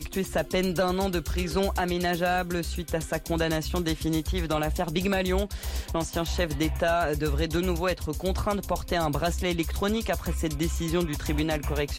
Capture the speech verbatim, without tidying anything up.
Sa peine d'un an de prison aménageable suite à sa condamnation définitive dans l'affaire Big Malion. L'ancien chef d'État devrait de nouveau être contraint de porter un bracelet électronique après cette décision du tribunal correctionnel.